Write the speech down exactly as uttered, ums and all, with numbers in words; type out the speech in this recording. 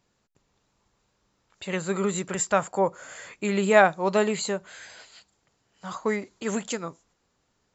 перезагрузи приставку или я удали все нахуй и выкину